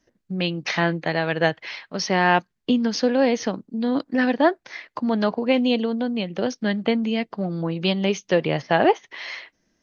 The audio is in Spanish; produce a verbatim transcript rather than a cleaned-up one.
Me encanta, la verdad. O sea, y no solo eso, no, la verdad, como no jugué ni el uno ni el dos, no entendía como muy bien la historia, ¿sabes?